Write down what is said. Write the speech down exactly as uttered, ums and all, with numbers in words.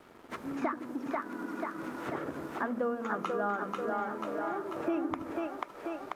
Cha, cha, cha, cha. I'm doing my vlog, vlog, vlog.